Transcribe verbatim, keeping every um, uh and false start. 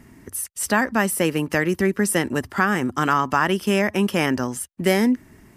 Start by saving thirty-three percent with Prime on all body care and candles. Then